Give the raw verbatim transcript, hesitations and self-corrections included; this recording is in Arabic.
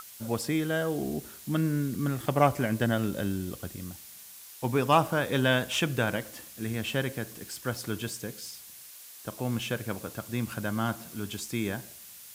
بوسيلة ومن من الخبرات اللي عندنا ال- القديمة، وبإضافة إلى شيب دايركت اللي هي شركة إكسبرس لوجيستكس. تقوم الشركة بتقديم خدمات لوجستية